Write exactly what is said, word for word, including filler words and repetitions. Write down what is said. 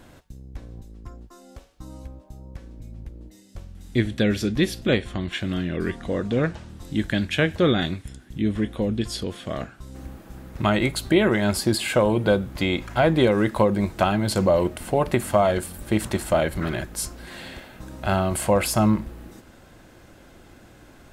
If there's a display function on your recorder, you can check the length you've recorded so far. My experiences show that the ideal recording time is about forty-five to fifty-five minutes. Um, for some